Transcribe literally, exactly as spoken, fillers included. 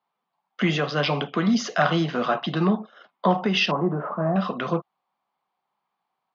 Plusieurs agents de police arrivent rapidement, empêchant les deux frères de reprendre.